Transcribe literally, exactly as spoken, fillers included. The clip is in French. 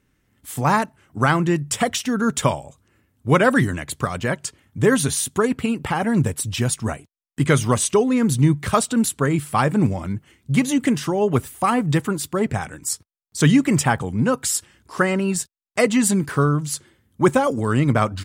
Flat, rounded, textured, or tall. Whatever your next project, there's a spray paint pattern that's just right. Because Rust-Oleum's new Custom Spray five in one gives you control with five different spray patterns. So you can tackle nooks, crannies, edges, and curves without worrying about